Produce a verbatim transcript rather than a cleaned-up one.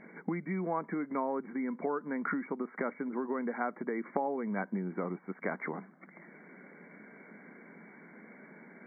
We do want to acknowledge the important and crucial discussions we're going to have today following that news out of Saskatchewan.